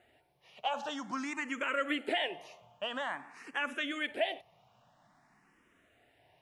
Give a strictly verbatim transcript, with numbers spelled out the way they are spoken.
After you believe it, you gotta repent. Amen. After you repent,